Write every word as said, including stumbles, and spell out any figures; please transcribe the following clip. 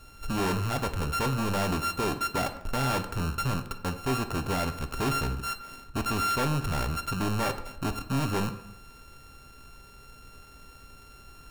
to inhabitants of the United States that proud contempt of physical gratifications, which is sometimes to be met with even